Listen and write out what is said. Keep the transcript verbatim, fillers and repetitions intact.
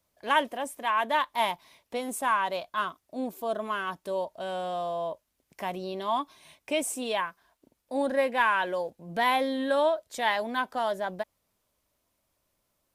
L'altra strada è pensare a un formato eh, carino, che sia un regalo bello, cioè una cosa bella.